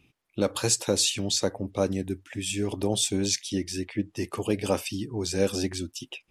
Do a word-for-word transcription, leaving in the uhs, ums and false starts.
La prestation s'accompagne de plusieurs danseuses qui exécutent des chorégraphies aux airs exotiques.